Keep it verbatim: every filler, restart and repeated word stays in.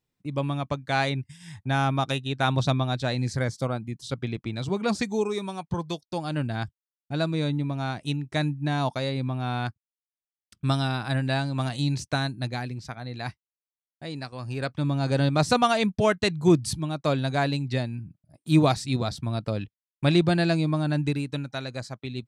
ibang mga pagkain na makikita mo sa mga Chinese restaurant dito sa Pilipinas. Wag lang siguro yung mga produktong ano na, alam mo yon, yung mga in-canned na o kaya yung mga mga ano lang, mga instant na galing sa kanila. Ay nako, hirap ng mga ganun. Basta mga imported goods, mga tol, na galing dyan, iwas, iwas mga tol. Maliban na lang yung mga nandirito na talaga sa Pilip